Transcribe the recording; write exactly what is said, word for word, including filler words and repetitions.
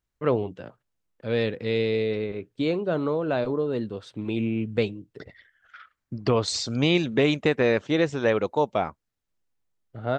Pregunta. A ver, eh, ¿quién ganó la Euro del dos mil veinte? Dos mil veinte, ¿te refieres a la Eurocopa?